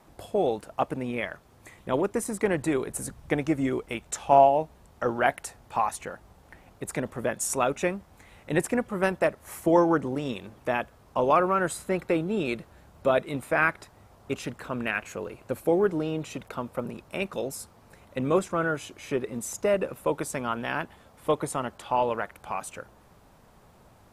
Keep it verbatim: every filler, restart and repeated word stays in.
pulled up in the air. Now what this is going to do, it's going to give you a tall, erect posture. It's going to prevent slouching, and it's going to prevent that forward lean that a lot of runners think they need, but in fact, it should come naturally. The forward lean should come from the ankles, and most runners should, instead of focusing on that, focus on a tall, erect posture.